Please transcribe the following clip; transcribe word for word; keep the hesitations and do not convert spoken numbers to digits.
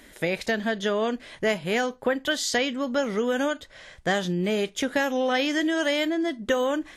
Fechten ha John, the hale countryside will be ruined. There's nae took her lithe in her ain in the dawn,